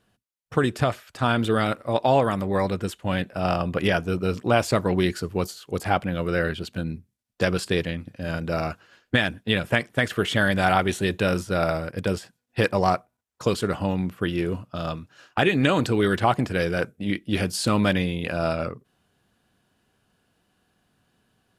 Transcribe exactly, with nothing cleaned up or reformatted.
pretty tough times around all around the world at this point. Um, but yeah, the, the last several weeks of what's what's happening over there has just been devastating. And uh, man, you know, thank, thanks for sharing that. Obviously, it does uh, it does hit a lot closer to home for you. Um, I didn't know until we were talking today that you you had so many. Uh,